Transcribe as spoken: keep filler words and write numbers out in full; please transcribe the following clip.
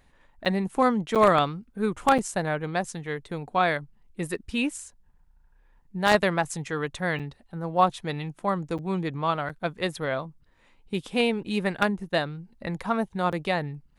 and informed Joram, who twice sent out a messenger to inquire, "Is it peace?" Neither messenger returned, and the watchman informed the wounded monarch of Israel, "He came even unto them, and cometh not again.